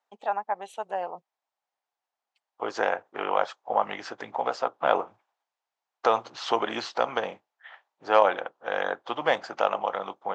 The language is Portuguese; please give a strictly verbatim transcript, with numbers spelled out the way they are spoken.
entrar na cabeça dela. Pois é, eu acho que como amiga você tem que conversar com ela. Tanto sobre isso também. Dizer, olha, é, tudo bem que você está namorando com